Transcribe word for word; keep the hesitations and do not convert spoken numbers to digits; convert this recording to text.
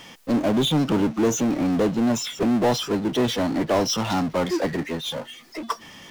In addition to replacing indigenous fynbos vegetation, it also hampers agriculture.